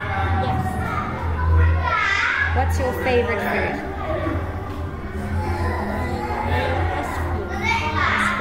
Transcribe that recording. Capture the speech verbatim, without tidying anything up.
Yes. What's your favorite food?